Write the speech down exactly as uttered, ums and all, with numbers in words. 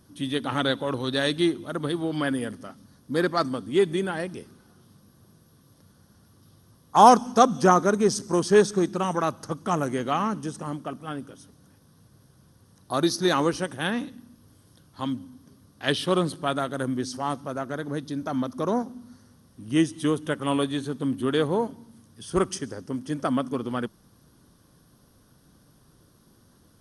चीज़ें कहाँ रिकॉर्ड हो जाएगी, अरे भाई वो मैं नहीं हटता, मेरे पास मत, ये दिन आएंगे। और तब जाकर के इस प्रोसेस को इतना बड़ा धक्का लगेगा जिसका हम कल्पना नहीं कर सकते। और इसलिए आवश्यक है हम एश्योरेंस पैदा करें, हम विश्वास पैदा करें कि भाई चिंता मत करो, ये जो टेक्नोलॉजी से तुम जुड़े हो सुरक्षित है, तुम चिंता मत करो, तुम्हारे